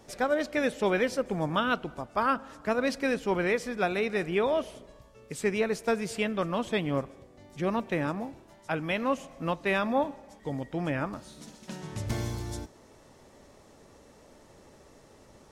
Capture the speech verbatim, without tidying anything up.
Cada vez que desobedeces a tu mamá, a tu papá, cada vez que desobedeces la ley de Dios, ese día le estás diciendo, no, Señor, yo no te amo, al menos no te amo como tú me amas.